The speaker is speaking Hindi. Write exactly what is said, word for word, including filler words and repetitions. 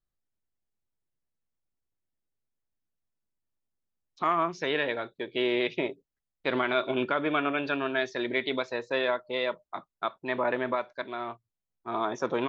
हाँ हाँ सही रहेगा, क्योंकि फिर मन उनका भी मनोरंजन होना है। सेलिब्रिटी बस ऐसे आके अप, अप, अपने बारे में बात करना, हाँ ऐसा तो